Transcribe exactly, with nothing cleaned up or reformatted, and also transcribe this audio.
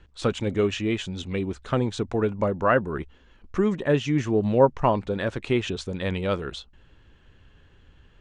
Such negotiations, made with cunning supported by bribery, proved as usual more prompt and efficacious than any others.